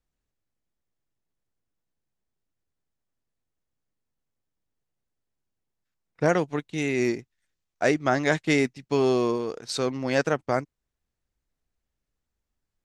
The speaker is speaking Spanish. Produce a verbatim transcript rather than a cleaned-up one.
Claro, porque hay mangas que tipo son muy atrapantes.